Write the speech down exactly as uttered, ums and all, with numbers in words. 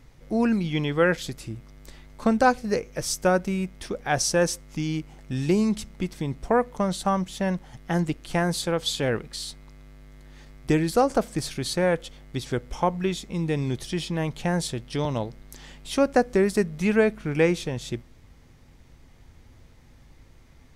Ulm University conducted a study to assess the link between pork consumption and the cancer of cervix. The result of this research, which were published in the Nutrition and Cancer Journal, showed that there is a direct relationship